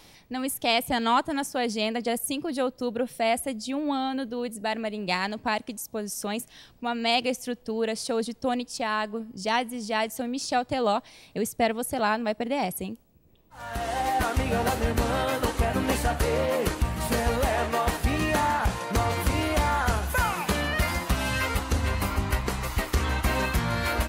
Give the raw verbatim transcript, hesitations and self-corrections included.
Não esquece, anota na sua agenda, dia cinco de outubro, festa de um ano do UDS Bar Maringá, no Parque de Exposições, com uma mega estrutura, shows de Tony Thiago, Jades e Jadson e Michel Teló. Eu espero você lá, não vai perder essa, hein? É, amiga da minha irmã, não quero nem saber se ela é novinha, novinha.